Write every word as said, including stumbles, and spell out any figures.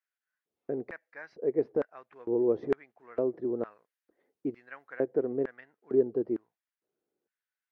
En cap cas aquesta autoavaluació vincularà el tribunal i tindrà un caràcter merament orientatiu.